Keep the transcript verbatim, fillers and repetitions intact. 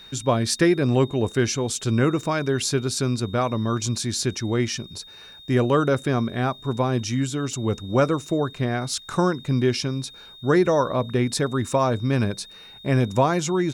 used by state and local officials to notify their citizens about emergency situations. The Alert F M app provides users with weather forecasts, current conditions, radar updates every five minutes, and advisories